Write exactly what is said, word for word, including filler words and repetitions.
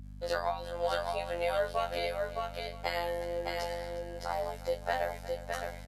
Those are all in one manure bucket, and, and I liked it better, did better.